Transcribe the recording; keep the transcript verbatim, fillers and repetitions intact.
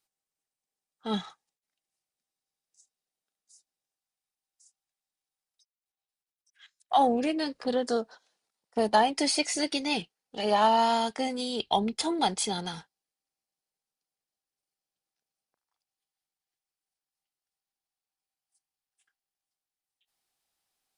아, 어, 우리는 그래도 그 나인 to 식스긴 해. 야근이 엄청 많진 않아.